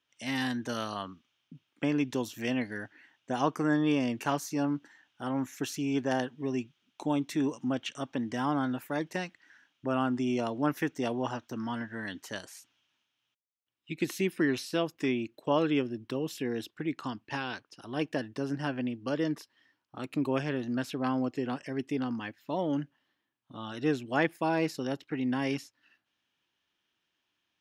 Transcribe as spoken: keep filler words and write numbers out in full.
and um, mainly dose vinegar. The alkalinity and calcium, I don't foresee that really going too much up and down on the frag tank, but on the uh, one fifty I will have to monitor and test. You can see for yourself the quality of the doser is pretty compact. I like that it doesn't have any buttons. I can go ahead and mess around with it on everything on my phone. Uh, it is Wi-Fi, so that's pretty nice.